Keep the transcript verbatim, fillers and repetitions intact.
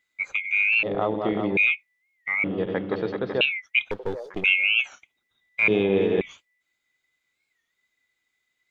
audio y video y efectos especiales. Eh,